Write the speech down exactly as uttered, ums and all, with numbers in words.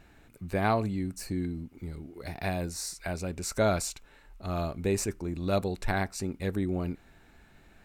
value to, you know, as as I discussed, uh, basically level taxing everyone